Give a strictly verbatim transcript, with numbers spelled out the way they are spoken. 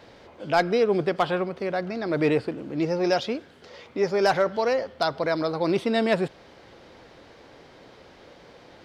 ডাক দিয়ে রুমেতে পাশের রুমে থেকে ডাক দিন, আমরা বেরিয়ে নিচে চলে আসি। নিচে চলে আসার পরে তারপরে আমরা যখন নিচে নেমে আসি